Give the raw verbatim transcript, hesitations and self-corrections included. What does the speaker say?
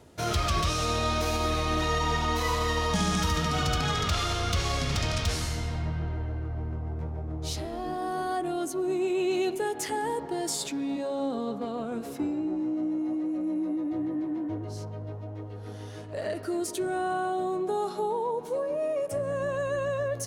Shadows weave the tapestry of our fears. Echoes drown the hope we